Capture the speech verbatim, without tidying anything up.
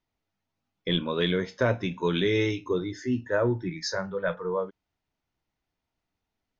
El modelo estático lee y codifica utilizando la probabilidad.